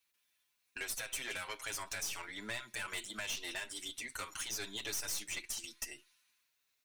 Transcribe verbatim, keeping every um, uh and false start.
Le statut de la représentation lui-même permet d'imaginer l'individu comme prisonnier de sa subjectivité.